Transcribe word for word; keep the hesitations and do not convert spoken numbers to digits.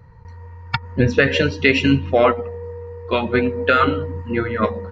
Inspection Station, Fort Covington, New York.